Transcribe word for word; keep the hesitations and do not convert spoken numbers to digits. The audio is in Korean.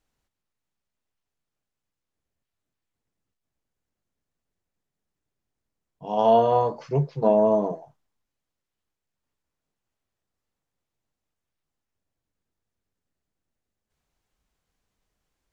아, 그렇구나.